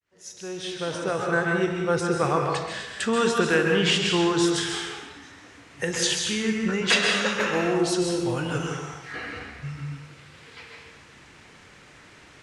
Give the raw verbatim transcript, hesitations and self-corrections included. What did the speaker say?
Letztlich, was du auf einer Ebene, was du überhaupt tust oder nicht tust, es spielt nicht die große Rolle.